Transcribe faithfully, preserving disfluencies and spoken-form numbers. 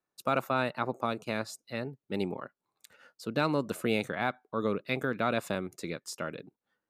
Spotify, Apple Podcasts, and many more. So download the free Anchor app or go to anchor dot f m to get started.